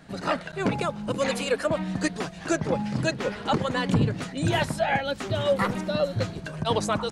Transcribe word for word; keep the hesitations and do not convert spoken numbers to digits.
Here we go. Up on the teeter. Come on. Good boy. Good boy. Good boy. Up on that teeter. Yes, sir. Let's go. Let's go. No, it's not this.